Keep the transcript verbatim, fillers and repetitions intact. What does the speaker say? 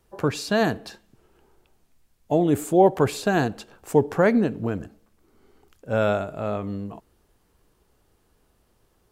percent, only four percent for pregnant women. Uh, um,